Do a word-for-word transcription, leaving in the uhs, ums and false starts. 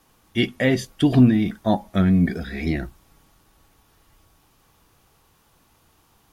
Et est-ce tourné en ung rien